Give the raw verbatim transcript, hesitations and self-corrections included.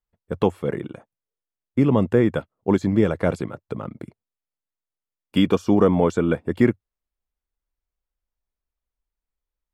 ja Tofferille. Ilman teitä olisin vielä kärsimättömämpi. Kiitos suuremmoiselle ja kirkkoille.